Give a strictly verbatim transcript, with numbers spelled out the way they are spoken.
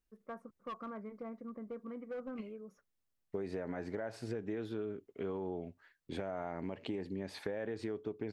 Você tá sufocando a gente, a gente não tem tempo nem de ver os amigos. Pois é, mas graças a Deus eu, eu já marquei as minhas férias e eu estou pensando